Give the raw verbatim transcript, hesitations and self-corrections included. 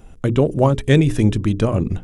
I don't want anything to be done.